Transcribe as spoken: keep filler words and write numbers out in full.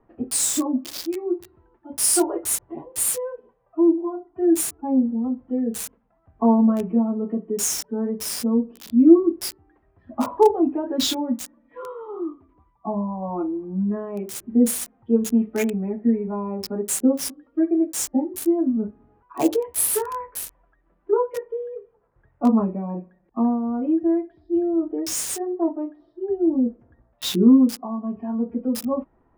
It's so cute, but so expensive. I want this. I want this. Oh my god, look at this skirt. It's so cute. Oh my god, the shorts. Oh, nice. This gives me Freddie Mercury vibes, but it's still so freaking expensive. I get socks. Look at these. Oh my god. Oh, these are cute. They're simple but cute. Shoes. Oh my god, look at those low